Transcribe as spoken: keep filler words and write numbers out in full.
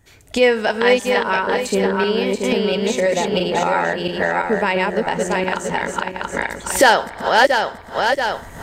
give us the opportunity to make sure that we are providing the best side of our. So, so, so.